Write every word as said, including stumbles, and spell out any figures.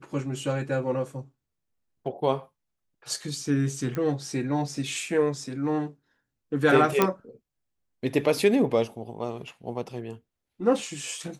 Pourquoi je me suis arrêté avant la fin? Pourquoi? Parce que c'est c'est long, c'est lent, c'est chiant, c'est long. Vers T'es- la t'es- fin, Mais t'es passionné ou pas? Je comprends pas, je comprends pas très bien. non, je, je-